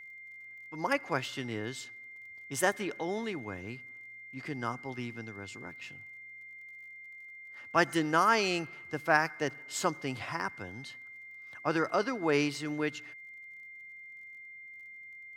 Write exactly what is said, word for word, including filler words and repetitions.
But my question is, is that the only way you cannot believe in the resurrection? By denying the fact that something happened, are there other ways in which